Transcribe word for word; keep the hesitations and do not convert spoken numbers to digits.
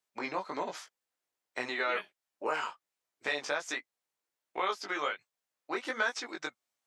we knock them off. And you go, yeah. wow, fantastic. What else did we learn? We can match it with the